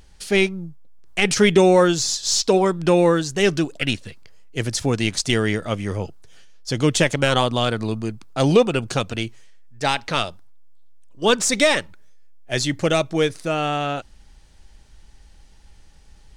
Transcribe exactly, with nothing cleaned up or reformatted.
thing, entry doors, storm doors. They'll do anything if it's for the exterior of your home. So go check them out online at aluminum company dot com. Once again, as you put up with uh,